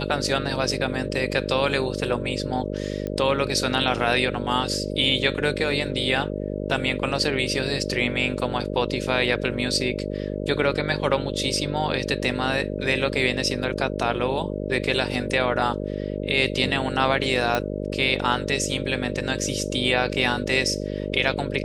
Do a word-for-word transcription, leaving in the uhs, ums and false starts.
canciones básicamente, que a todos les guste lo mismo, todo lo que suena en la radio nomás. Y yo creo que hoy en día, también con los servicios de streaming como Spotify y Apple Music, yo creo que mejoró muchísimo este tema de, de lo que viene siendo el catálogo, de que la gente ahora eh, tiene una variedad que antes simplemente no existía, que antes era complicado